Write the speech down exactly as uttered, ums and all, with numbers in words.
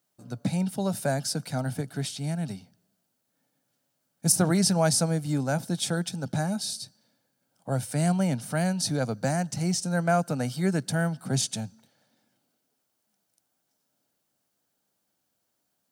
the painful effects of counterfeit Christianity. It's the reason why some of you left the church in the past, or have family and friends who have a bad taste in their mouth when they hear the term Christian.